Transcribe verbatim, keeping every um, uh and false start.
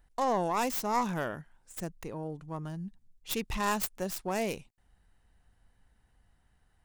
"Oh, I saw her," said the old woman. "She passed this way."